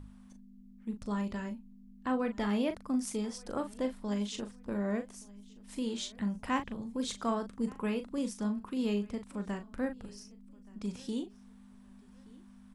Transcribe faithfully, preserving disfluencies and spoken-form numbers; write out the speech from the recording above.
replied I. Our diet consists of the flesh of birds, fish, and cattle, which God with great wisdom created for that purpose. Did he?